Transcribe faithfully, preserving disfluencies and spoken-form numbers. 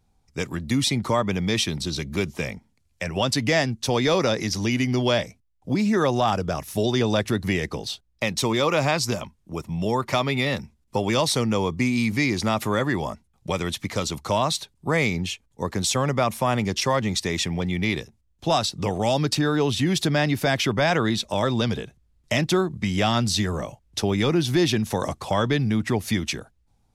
that reducing carbon emissions is a good thing. And once again, Toyota is leading the way. We hear a lot about fully electric vehicles, and Toyota has them, with more coming in. But we also know a B E V is not for everyone, whether it's because of cost, range, or concern about finding a charging station when you need it. Plus, the raw materials used to manufacture batteries are limited. Enter Beyond Zero, Toyota's vision for a carbon-neutral future.